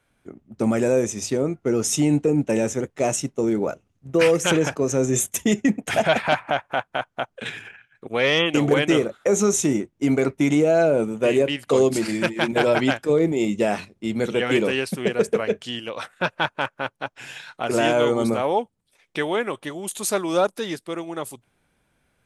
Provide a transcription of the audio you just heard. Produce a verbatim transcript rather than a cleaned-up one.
tomaría la decisión, pero sí intentaría hacer casi todo igual. Dos, tres cosas distintas. Bueno, bueno. Invertir, eso sí, invertiría, En daría Bitcoin. todo mi di- dinero a Bitcoin y ya, y me Y ahorita retiro. ya estuvieras tranquilo. Así es, Claro, don hermano. Gustavo. Qué bueno, qué gusto saludarte y espero en una futura